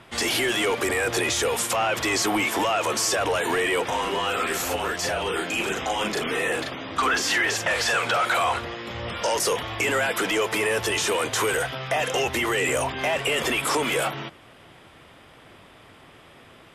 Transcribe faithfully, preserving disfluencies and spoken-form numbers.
To hear the Opie and Anthony Show five days a week, live on satellite radio, online on your phone or tablet, or even on demand, go to Sirius X M dot com. Also, interact with the Opie and Anthony Show on Twitter, at Opie Radio, at Anthony Cumia.